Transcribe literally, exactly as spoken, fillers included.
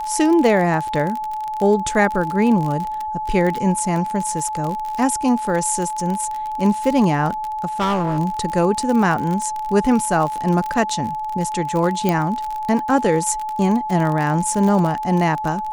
Soon thereafter, Old Trapper Greenwood appeared in San Francisco asking for assistance in fitting out a following to go to the mountains with himself and McCutcheon, Mister George Yount, and others in and around Sonoma and Napa